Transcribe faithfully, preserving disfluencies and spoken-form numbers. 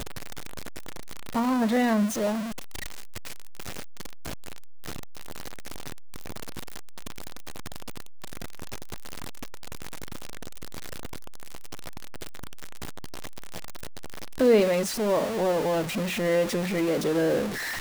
哦，这样子。对，没错，我我平时就是也觉得